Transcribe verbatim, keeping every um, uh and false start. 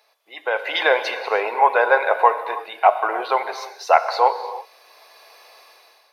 Wie bei vielen Citroën-Modellen erfolgte die Ablösung des Saxo